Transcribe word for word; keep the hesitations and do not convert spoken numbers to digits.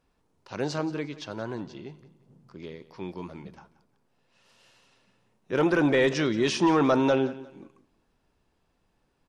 다른 사람들에게 전하는지 그게 궁금합니다. 여러분들은 매주 예수님을 만날